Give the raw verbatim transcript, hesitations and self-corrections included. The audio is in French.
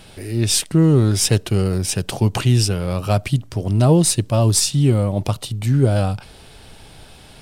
Est-ce que cette, cette reprise rapide pour Nao, c'est pas aussi en partie dû à,